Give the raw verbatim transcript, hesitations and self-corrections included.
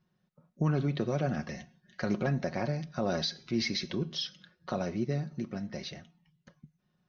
Una lluitadora nata, que li planta cara a les vicissituds que la vida li planteja.